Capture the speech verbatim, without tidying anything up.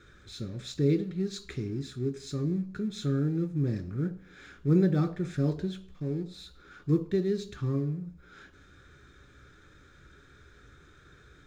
himself stated his case with some concern of manner, when the doctor felt his pulse, looked at his tongue,